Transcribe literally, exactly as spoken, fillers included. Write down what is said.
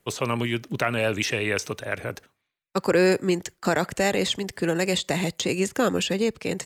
hanem hogy utána elviselje ezt a terhet. Akkor ő mint karakter és mint különleges tehetség izgalmas egyébként?